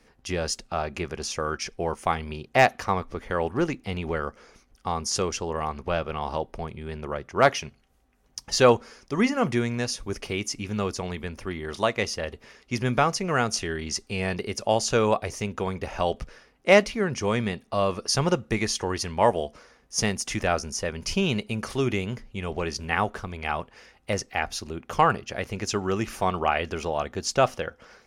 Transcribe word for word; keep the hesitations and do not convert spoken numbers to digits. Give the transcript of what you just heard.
just uh, give it a search or find me at Comic Book Herald, really anywhere on social or on the web, and I'll help point you in the right direction. So the reason I'm doing this with Cates, even though it's only been three years, like I said, he's been bouncing around series, and it's also, I think, going to help add to your enjoyment of some of the biggest stories in Marvel since two thousand seventeen, including, you know, what is now coming out as Absolute Carnage. I think it's a really fun ride. There's a lot of good stuff there.